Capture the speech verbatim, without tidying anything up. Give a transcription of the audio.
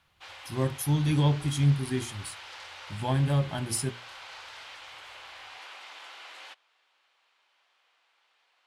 There were two legal pitching positions, the windup and the set.